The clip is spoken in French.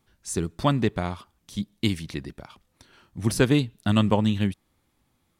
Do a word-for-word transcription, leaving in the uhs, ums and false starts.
C'est le point de départ qui évite les départs. Vous le savez, un onboarding réussi,